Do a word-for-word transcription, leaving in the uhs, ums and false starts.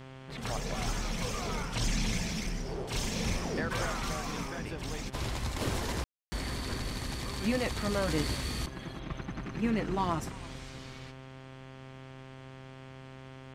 Aircraft carrier ready. Unit promoted. Unit lost.